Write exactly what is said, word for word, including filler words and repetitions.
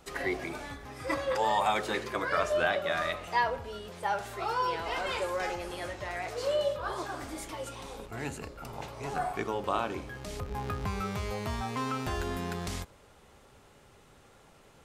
It's creepy. Well, how would you like to come across that guy? That would be, that would freak me out. I would go running in the other direction. Oh, look at this guy's head. Where is it? Oh, he has a big old body.